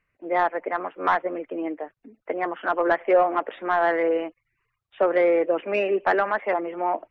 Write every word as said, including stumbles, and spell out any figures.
ya retiramos más de mil quinientas. Teníamos una población aproximada de sobre dos mil palomas y ahora mismo